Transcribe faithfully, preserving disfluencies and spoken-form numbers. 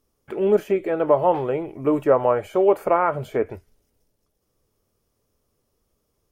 It ûndersyk en de behanneling bliuwt hja mei in soad fragen sitten.